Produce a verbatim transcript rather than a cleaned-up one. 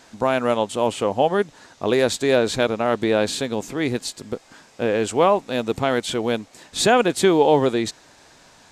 Brian Reynolds also homered. Elias Diaz had an R B I single, three hits to, uh, as well, and the Pirates win seven to two over the